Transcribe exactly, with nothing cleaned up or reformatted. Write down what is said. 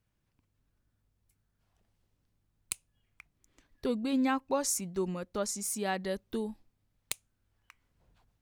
Togbe nyakpɔ si dome tɔsisi aɖe to.